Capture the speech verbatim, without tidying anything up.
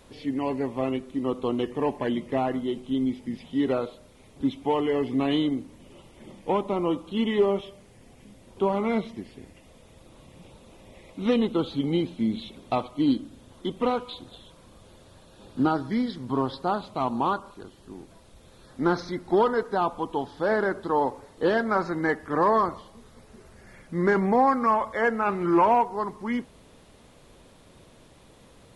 Συνόδευαν εκείνο το νεκρό παλικάρι εκείνης της χήρας της πόλεως Ναΐμ, όταν ο Κύριος το ανάστησε. Δεν είναι το συνήθις αυτή η πράξη, να δεις μπροστά στα μάτια σου να σηκώνεται από το φέρετρο ένας νεκρός με μόνο έναν λόγο που είπε